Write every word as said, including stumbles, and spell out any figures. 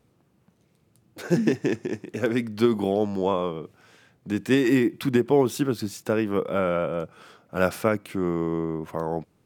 Et avec deux grands mois euh, d'été. Et tout dépend aussi, parce que si tu arrives à, à la fac, euh, enfin, en